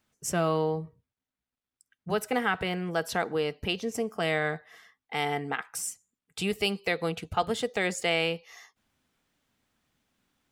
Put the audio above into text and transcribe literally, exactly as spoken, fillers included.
So what's going to happen? Let's start with Paige and Sinclair and Max. Do you think they're going to publish it Thursday?